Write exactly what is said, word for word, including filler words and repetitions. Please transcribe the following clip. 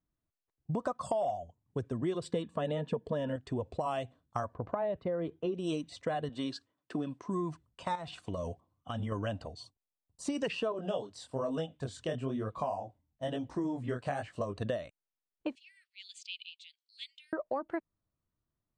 Book a call with the Real Estate Financial Planner to apply our proprietary eighty-eight strategies to improve cash flow on your rentals. See the show notes for a link to schedule your call and improve your cash flow today. If you're a real estate agent, lender, or professional,